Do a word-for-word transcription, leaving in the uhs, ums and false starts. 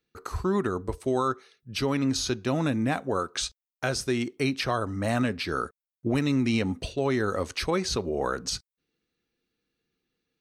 recruiter before joining Sedona Networks as the H R manager, winning the Employer of Choice Awards.